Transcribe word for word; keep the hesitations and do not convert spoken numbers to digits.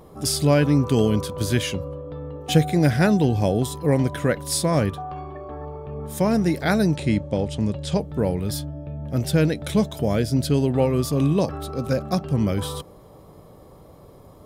the sliding door into position, checking the handle holes are on the correct side. Find the Allen key bolt on the top rollers and turn it clockwise until the rollers are locked at their uppermost.